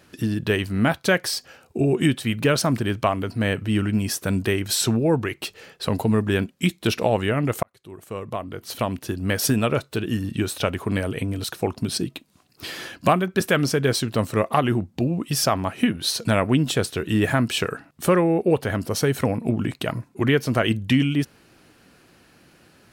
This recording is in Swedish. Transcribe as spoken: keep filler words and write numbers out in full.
i Dave Mattacks och utvidgar samtidigt bandet med violinisten Dave Swarbrick som kommer att bli en ytterst avgörande faktor för bandets framtid med sina rötter i just traditionell engelsk folkmusik. Bandet bestämmer sig dessutom för att allihop bo i samma hus nära Winchester i Hampshire för att återhämta sig från olyckan. Och det är ett sånt här idylliskt